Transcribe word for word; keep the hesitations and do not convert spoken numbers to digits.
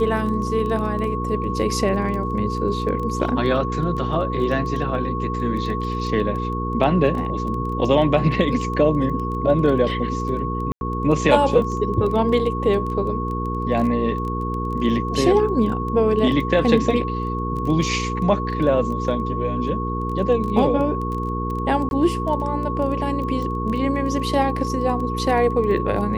eğlenceli hale getirebilecek şeyler yapmaya çalışıyorum sen. Hayatını daha eğlenceli hale getirebilecek şeyler. Ben de evet. o zaman. O zaman ben de eksik kalmayayım. Ben de öyle yapmak istiyorum. Nasıl ne yapacağız? O zaman birlikte yapalım. Yani birlikte... Bir şeyler mi ya? Böyle... Birlikte yapacaksak hani bir... buluşmak lazım sanki bir önce. Ya da yok. Yani buluşmadan da böyle hani biz birbirimize bir şeyler kasacağımız bir şeyler yapabiliriz. Böyle hani